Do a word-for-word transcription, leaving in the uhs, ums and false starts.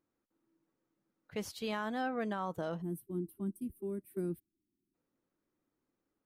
Cristiano Ronaldo has won twenty-four trophies.